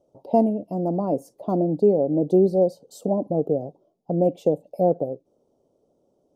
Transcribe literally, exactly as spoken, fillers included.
Penny and the mice commandeer Medusa's swampmobile, a makeshift airboat.